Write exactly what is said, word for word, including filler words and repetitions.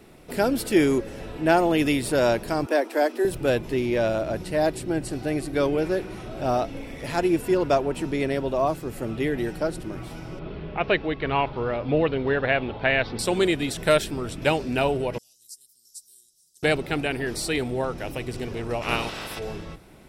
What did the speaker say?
It comes to not only these uh, compact tractors, but the uh, attachments and things that go with it. Uh, how do you feel about what you're being able to offer from Deere to your customers? I think we can offer uh, more than we ever have in the past, and so many of these customers don't know what a lot of these implements do. To be able to come down here and see them work, I think is going to be a real eye-opener for them.